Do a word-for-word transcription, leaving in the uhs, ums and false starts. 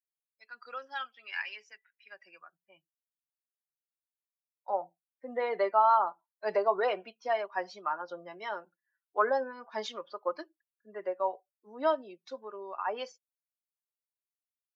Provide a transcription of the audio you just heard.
약간 그런 사람 중에 아이에스에프피가 되게 많대. 어. 근데 내가 예 내가 왜 엠비티아이에 관심이 많아졌냐면 원래는 관심이 없었거든? 근데 내가 우연히 유튜브로 아이에스